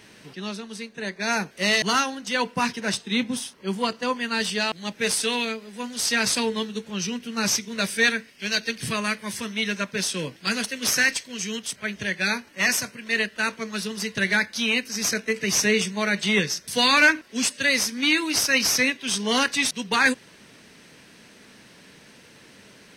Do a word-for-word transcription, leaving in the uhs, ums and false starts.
que nós vamos entregar é lá onde é o Parque das Tribos. Eu vou até homenagear uma pessoa, eu vou anunciar só o nome do conjunto na segunda-feira, eu ainda tenho que falar com a família da pessoa. Mas nós temos sete conjuntos para entregar. Essa primeira etapa nós vamos entregar quinhentas e setenta e seis moradias, fora os três mil e seiscentos lotes do bairro